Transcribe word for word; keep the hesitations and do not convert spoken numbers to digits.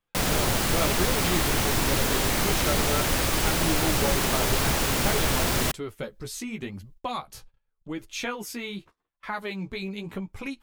Well, the old users will get a push over and you will worry about the application likely to affect proceedings. But with Chelsea having been in complete